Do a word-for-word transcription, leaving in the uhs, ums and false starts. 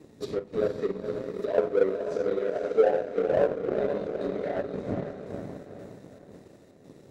reflecting the outright